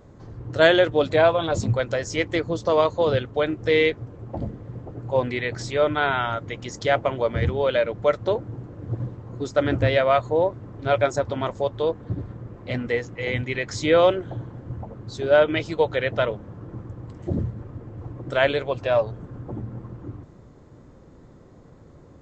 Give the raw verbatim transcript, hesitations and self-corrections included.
Tráiler volteado en la cincuenta y siete, justo abajo del puente con dirección a Tequisquiapan, Guamerú, el aeropuerto. Justamente ahí abajo, no alcancé a tomar foto, en, des, en dirección Ciudad de México, Querétaro. Tráiler volteado.